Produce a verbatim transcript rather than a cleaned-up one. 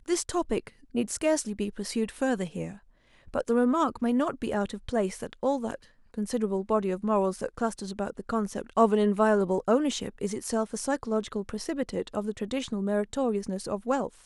This topic need scarcely be pursued further here, but the remark may not be out of place that all that considerable body of morals that clusters about the concept of an inviolable ownership is itself a psychological precipitate of the traditional meritoriousness of wealth.